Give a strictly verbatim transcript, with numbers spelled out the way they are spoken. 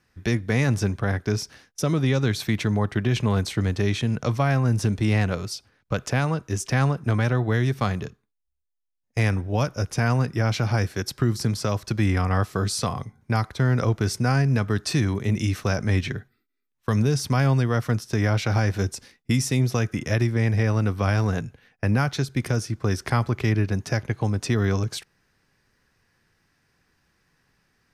big bands in practice. Some of the others feature more traditional instrumentation of violins and pianos, but talent is talent no matter where you find it. And what a talent Jascha Heifetz proves himself to be on our first song, Nocturne Opus nine, number two in E-flat major. From this, my only reference to Jascha Heifetz, he seems like the Eddie Van Halen of violin, and not just because he plays complicated and technical material extremely